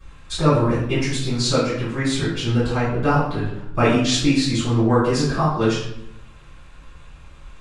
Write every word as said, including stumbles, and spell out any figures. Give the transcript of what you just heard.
Discover an interesting subject of research and the type adopted by each species when the work is accomplished.